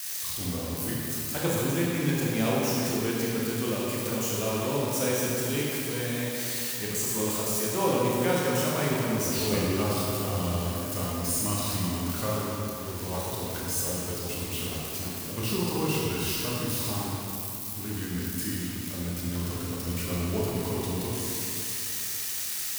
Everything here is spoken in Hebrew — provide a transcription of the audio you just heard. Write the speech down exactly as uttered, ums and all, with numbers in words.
אגב, ראיתי נתניהו שמתלבט אם לתת לו להרכיב את הממשלה או לא, מצא איזה טריק ובסוף לא לחץ ידו, לא נפגש, גם שם היו גם מספורים. אני הולך את המסמך עם המנכ"ל ורק אותו בכניסה לבית ראש הממשלה. אבל שוב אתה רואה שבשלב מבחן ריבלין מטיל על נתניהו את הרכבת הממשלה למרות הביקורת אותו.